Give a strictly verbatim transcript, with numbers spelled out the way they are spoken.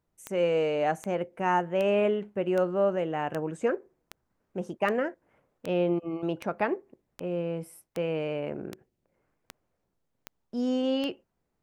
se acerca del periodo de la Revolución Mexicana en Michoacán. Este, y